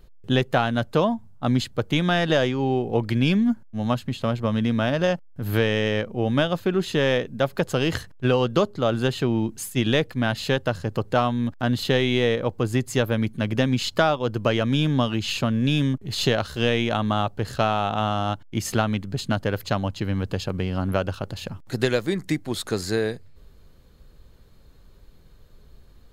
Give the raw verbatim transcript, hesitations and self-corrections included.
לטענתו, המשפטים האלה היו הוגנים, הוא ממש משתמש במילים האלה, והוא אומר אפילו שדווקא צריך להודות לו על זה שהוא סילק מהשטח את אותם אנשי אופוזיציה ומתנגדי משטר, עוד בימים הראשונים שאחרי המהפכה האסלאמית בשנת אלף תשע מאות שבעים ותשע באיראן ועד אחת השעה. כדי להבין טיפוס כזה,